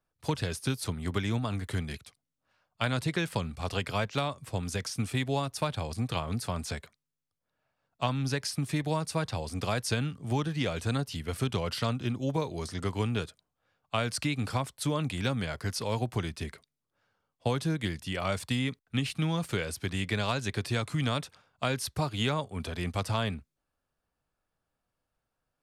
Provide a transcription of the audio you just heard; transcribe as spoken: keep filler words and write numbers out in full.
Proteste zum Jubiläum angekündigt. Ein Artikel von Patrick Reitler vom sechsten Februar zweitausenddreiundzwanzig. Am sechsten Februar zweitausenddreizehn wurde die Alternative für Deutschland in Oberursel gegründet, als Gegenkraft zu Angela Merkels Europolitik. Heute gilt die AfD nicht nur für S P D-Generalsekretär Kühnert als Paria unter den Parteien.